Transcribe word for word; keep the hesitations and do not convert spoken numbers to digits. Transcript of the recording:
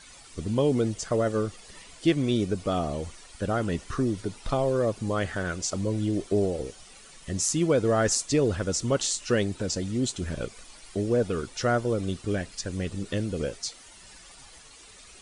For the moment, however, give me the bow, that I may prove the power of my hands among you all, and see whether I still have as much strength as I used to have, or whether travel and neglect have made an end of it."